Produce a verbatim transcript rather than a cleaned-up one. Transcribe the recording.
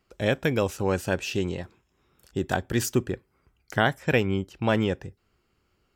Это голосовое сообщение. Итак, приступим. Как хранить монеты?